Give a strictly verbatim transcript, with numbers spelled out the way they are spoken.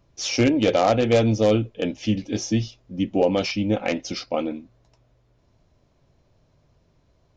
schön gerade werden soll, empfiehlt es sich, die Bohrmaschine einzuspannen.